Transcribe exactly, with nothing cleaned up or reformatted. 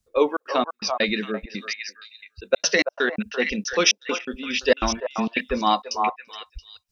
overcome these negative reviews? The best answer is they can push those reviews down and make them optimal.